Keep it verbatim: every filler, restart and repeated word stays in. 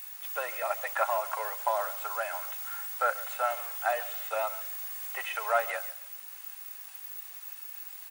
to be, I think, a hardcore of pirates around, but um, as um, digital radio.